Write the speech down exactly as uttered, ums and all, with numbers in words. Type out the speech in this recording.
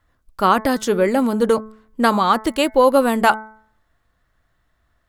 காட்டாற்று வெள்ளம் வந்துடும், நம்ம ஆத்துக்கே போக வேண்டாம்.